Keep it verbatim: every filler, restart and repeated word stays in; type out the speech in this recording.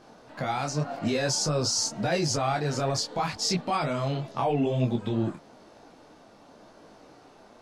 casa, e essas dez áreas elas participarão ao longo do